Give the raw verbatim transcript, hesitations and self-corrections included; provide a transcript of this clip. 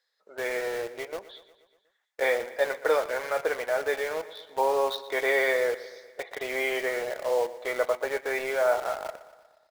de Linux, eh, en, perdón, en una terminal de Linux vos querés escribir eh, o que la pantalla te diga